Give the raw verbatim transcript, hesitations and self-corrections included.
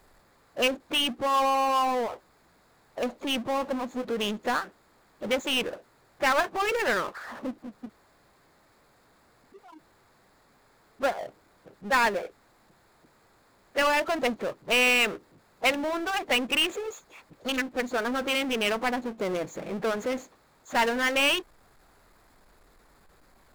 es tipo, es tipo como futurista. Es decir, ¿te hago spoiler o no? Bueno, dale. Te voy a dar contexto. Eh, el mundo está en crisis y las personas no tienen dinero para sostenerse. Entonces sale una ley